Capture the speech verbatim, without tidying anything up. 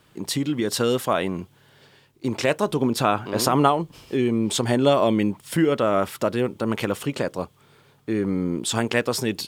en titel, vi har taget fra en, en klatredokumentar mm. af samme navn, øhm, som handler om en fyr, der, der, der man kalder friklatrer. Øhm, så han klatrer sådan et